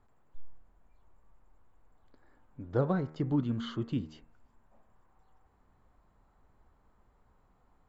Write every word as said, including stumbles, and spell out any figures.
Давайте будем шутить.